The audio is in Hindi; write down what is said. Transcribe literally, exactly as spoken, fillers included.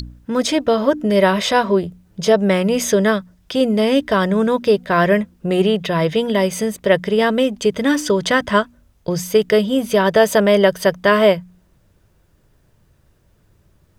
मुझे बहुत निराशा हुई जब मैंने सुना कि नए कानूनों के कारण मेरी ड्राइविंग लाइसेंस प्रक्रिया में जितना सोचा था उससे कहीं ज्यादा समय लग सकता है।